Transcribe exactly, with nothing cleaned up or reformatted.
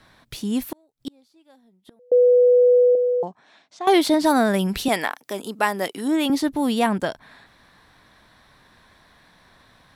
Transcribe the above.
皮肤也是一个很重要。鲨鱼身上的鳞片啊，跟一般的鱼鳞是不一样的。